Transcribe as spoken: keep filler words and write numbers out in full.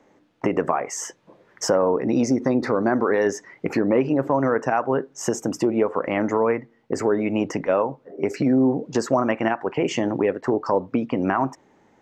the device. So an easy thing to remember is if you're making a phone or a tablet, System Studio for Android is where you need to go. If you just want to make an application, we have a tool called Beacon Mount.